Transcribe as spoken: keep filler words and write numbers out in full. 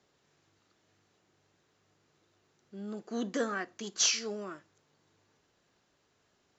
ну куда ты че